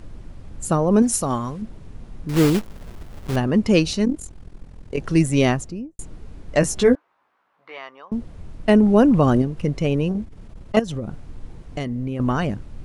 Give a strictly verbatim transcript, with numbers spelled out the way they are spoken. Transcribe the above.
Solomon's Song, Ruth, Lamentations, Ecclesiastes, Esther, Daniel, and one volume containing Ezra and Nehemiah.